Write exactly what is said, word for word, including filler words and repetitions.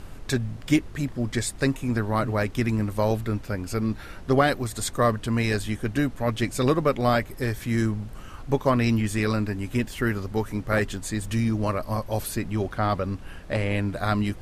to get people just thinking the right way, getting involved in things. And the way it was described to me is you could do projects a little bit like if you book on Air New Zealand and you get through to the booking page and says, do you want to offset your carbon? And um, you